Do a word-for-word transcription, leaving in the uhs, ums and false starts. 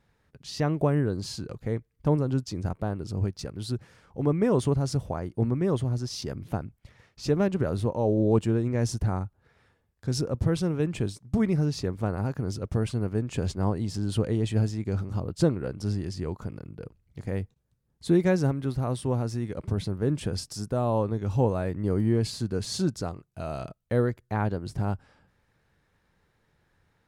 相关人士 ，OK， 通常就是警察办案的时候会讲，就是我们没有说他是怀疑，我们没有说他是嫌犯，嫌犯就表示说，哦，我觉得应该是他。可是 a person of interest 不一定他是嫌犯啊，他可能是 a person of interest， 然后意思是说，哎，也许他是一个很好的证人，这是也是有可能的 ，OK。所以一开始他们就是他说他是一个 a person of interest， 直到那个后来纽约市的市长呃 Eric Adams 他